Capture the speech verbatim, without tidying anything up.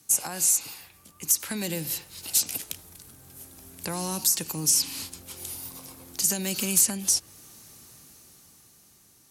It's us. It's primitive. They're all obstacles. Does that make any sense?